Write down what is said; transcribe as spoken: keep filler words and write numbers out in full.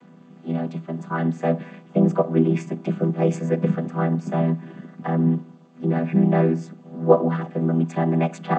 you know, different times. So things got released at different places at different times. So, um, you know, who knows what will happen when we turn the next chapter.